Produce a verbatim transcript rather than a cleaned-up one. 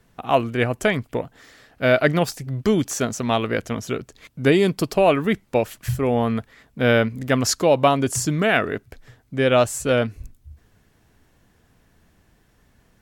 aldrig har tänkt på. Uh, Agnostic Bootsen, som alla vet hur de ser ut. Det är ju en total rip-off från uh, gamla ska-bandet Sumerip. Deras... Uh,